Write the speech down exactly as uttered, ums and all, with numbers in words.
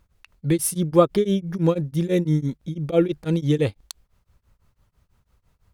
Besi buake i cuma dileni i balu itani yele.